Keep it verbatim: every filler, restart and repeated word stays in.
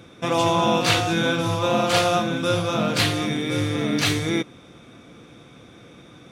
را به دلبرم ببری